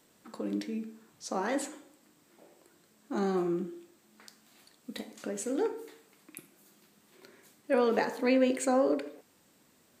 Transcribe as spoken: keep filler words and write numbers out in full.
according to size. Um, we'll take a closer look. They're all about three weeks old.